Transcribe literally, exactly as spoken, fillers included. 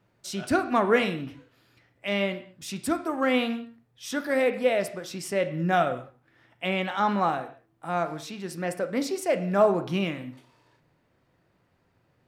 She took my ring, and she took the ring, shook her head yes, but she said no. And I'm like, all right, well, she just messed up. Then she said no again.